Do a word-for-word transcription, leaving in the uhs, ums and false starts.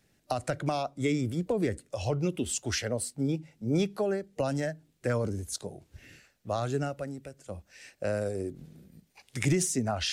A tak má její výpověď hodnotu zkušenostní, nikoli planě teoretickou. Vážená paní Petro, kdysi náš